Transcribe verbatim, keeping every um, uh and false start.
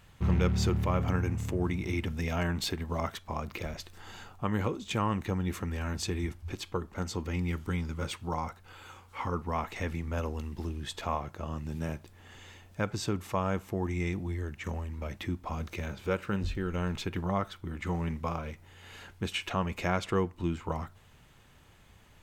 Welcome to episode five hundred forty-eight of the Iron City Rocks podcast. I'm your host, John, coming to you from the Iron City of Pittsburgh, Pennsylvania, bringing the best rock, hard rock, heavy metal, and blues talk on the net. Episode five forty-eight, we are joined by two podcast veterans here at Iron City Rocks. We are joined by Mister Tommy Castro, blues rock